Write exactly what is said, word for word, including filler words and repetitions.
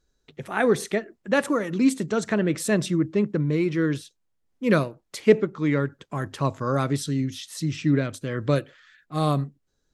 if I were scared, that's where at least it does kind of make sense. You would think the majors, you know, typically are, are tougher. Obviously you see shootouts there, but um,